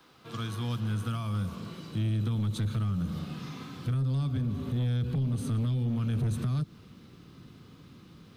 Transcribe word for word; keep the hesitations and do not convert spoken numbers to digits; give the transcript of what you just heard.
Proizvodnje zdrave i domaće hrane. Grad Labin je ponosan na ovu manifestaciju.